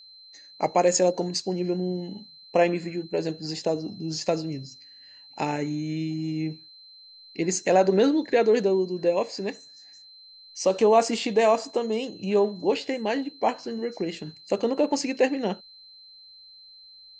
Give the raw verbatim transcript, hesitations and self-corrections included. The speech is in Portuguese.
aparece ela como disponível no Prime Video, por exemplo, dos Estados, dos Estados Unidos. Aí... Eles, ela é do mesmo criador do, do The Office, né? Só que eu assisti The Office também e eu gostei mais de Parks and Recreation. Só que eu nunca consegui terminar.